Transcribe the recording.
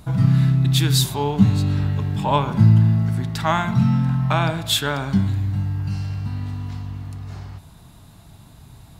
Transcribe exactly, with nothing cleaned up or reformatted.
It just falls apart every time I try.